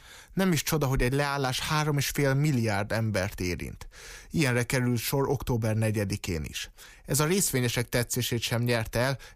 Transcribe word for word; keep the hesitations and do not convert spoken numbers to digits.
Nem is csoda, hogy egy leállás három és fél milliárd embert érint. Ilyenre került sor október negyedikén is. Ez a részvényesek tetszését sem nyerte el,